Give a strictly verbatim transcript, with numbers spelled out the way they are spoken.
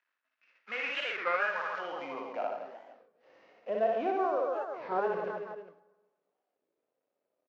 Maybe get it, bro. That's a full view of God. And uh, you ever had an